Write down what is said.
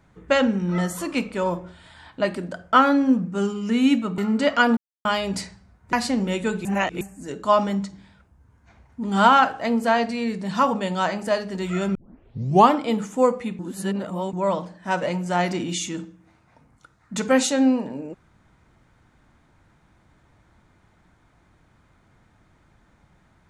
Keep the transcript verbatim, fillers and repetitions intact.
Pemmesikyo, like the unbelievable, unkind passion make you comment. Nga anxiety, how many anxiety the you? One in four people in the whole world have anxiety issue. Depression.